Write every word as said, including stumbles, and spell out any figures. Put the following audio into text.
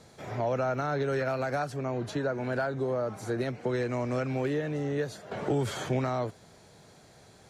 Ahora nada, quiero llegar a la casa, una duchita, comer algo, hace tiempo que no, no duermo bien y eso. Uf, una...